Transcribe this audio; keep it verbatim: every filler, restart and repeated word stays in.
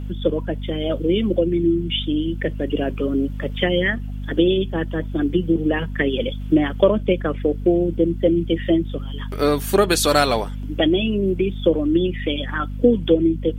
soro kacaya o ye mɔgɔ minnu si kasagira dɔɔni kacaya a bɛ ka taa san bi duuru la ka yɛlɛ mais a kɔrɔ tɛ k'a fɔ ko denmisɛnnin tɛ fɛn sɔrɔ a la. Fura bɛ sɔrɔ a la wa? Bana in bɛ sɔrɔ min fɛ a ko dɔɔni tɛ